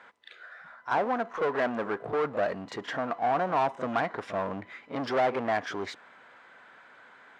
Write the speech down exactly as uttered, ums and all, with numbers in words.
I want to program the record button to turn on and off the microphone in Dragon Naturally.